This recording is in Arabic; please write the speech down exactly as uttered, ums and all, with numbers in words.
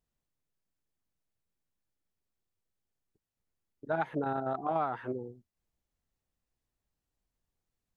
لا احنا اه احنا